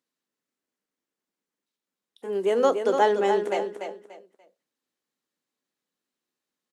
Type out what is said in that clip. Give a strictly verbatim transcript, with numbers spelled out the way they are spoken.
Entiendo, Entiendo totalmente. totalmente.